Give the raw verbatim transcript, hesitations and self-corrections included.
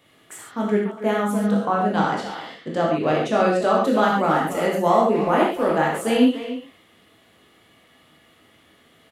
six hundred thousand overnight. The W H O's Doctor Mike Ryan says while we wait for a vaccine,